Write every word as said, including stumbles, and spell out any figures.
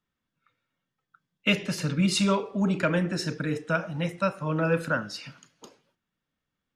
Este servicio únicamente se presta en esta zona de Francia.